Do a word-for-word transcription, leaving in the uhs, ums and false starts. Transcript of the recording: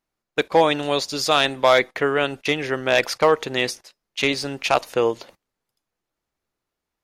The coin was designed by current Ginger Meggs cartoonist Jason Chatfield.